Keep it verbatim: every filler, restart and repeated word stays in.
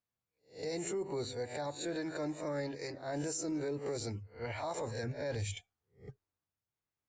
Ten troopers were captured and confined in Andersonville prison, where half of them perished.